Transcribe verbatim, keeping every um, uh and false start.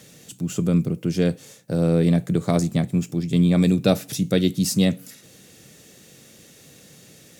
způsobem, protože jinak dochází k nějakému zpoždění a minuta v případě tísně